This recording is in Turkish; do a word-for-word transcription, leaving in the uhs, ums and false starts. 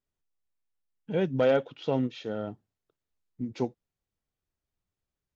Evet, bayağı kutsalmış ya. Çok